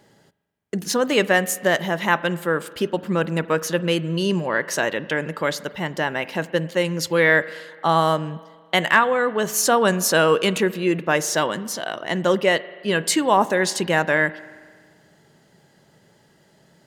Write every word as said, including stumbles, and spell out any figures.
Some of the events that have happened for people promoting their books that have made me more excited during the course of the pandemic have been things where um, an hour with so-and-so interviewed by so-and-so, and they'll get, you know, two authors together.